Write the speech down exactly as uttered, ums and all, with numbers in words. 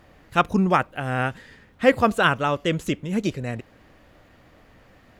ครับคุณวัดให้ความสะอาดเราเต็มสิบนี่ให้กี่คะแนน